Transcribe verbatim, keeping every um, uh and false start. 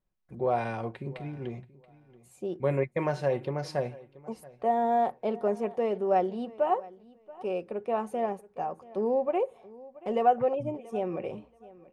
Guau, qué increíble. Sí, Bueno, ¿y qué más hay? ¿Qué más hay? está el concierto de Dua Lipa, que creo que va a ser hasta octubre. El de Bad Bunny es en diciembre.